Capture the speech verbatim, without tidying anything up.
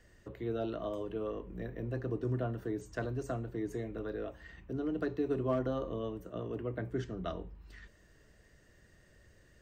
ഒക്കെ ചെയ്താൽ ഒരു എന്തൊക്കെ ബുദ്ധിമുട്ടാണ് ഫേസ് ചലഞ്ചസ് ആണ് ഫേസ് ചെയ്യേണ്ടി വരിക എന്നുള്ളതിനെ പറ്റിയൊക്കെ ഒരുപാട് ഒരുപാട് കൺഫ്യൂഷൻ ഉണ്ടാവും.